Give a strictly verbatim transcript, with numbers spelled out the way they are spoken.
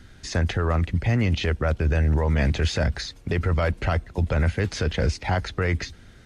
center around companionship rather than romance or sex. They provide practical benefits such as tax breaks,